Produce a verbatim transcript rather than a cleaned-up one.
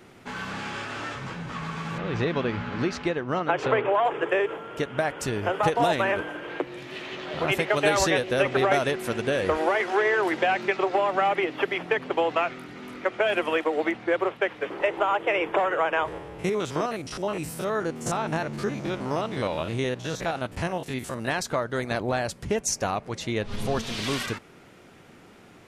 Well, he's able to at least get it running. That's so lost it, dude. Get back to pit fault, lane. Man. I think when down, they see it, that'll be right, about it for the day. The right rear, we backed into the wall, Robbie. It should be fixable, not competitively, but we'll be able to fix it. It's not, I can't even start it right now. He was running twenty-third at the time, had a pretty good run going. He had just gotten a penalty from NASCAR during that last pit stop, which he had forced him to move to